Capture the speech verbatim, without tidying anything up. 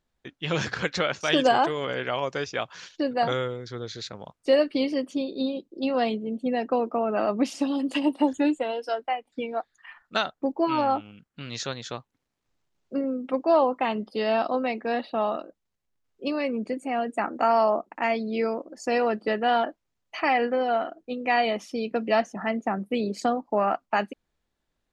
印了个转翻译成是的，中文，然后在想，是的，嗯，说的是什么？觉得平时听英英文已经听得够够的了，不希望在他休闲的时候再听了。那，不过，嗯嗯，你说你说，嗯，不过我感觉欧美歌手，因为你之前有讲到 I U，所以我觉得泰勒应该也是一个比较喜欢讲自己生活，把自己